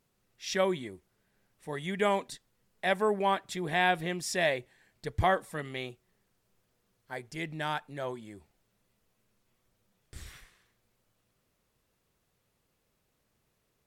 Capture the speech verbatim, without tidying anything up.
show you. For you don't ever want to have him say, depart from me, I did not know you.